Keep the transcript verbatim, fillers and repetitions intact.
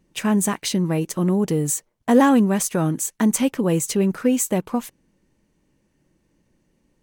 transaction rate on orders, allowing restaurants and takeaways to increase their profit.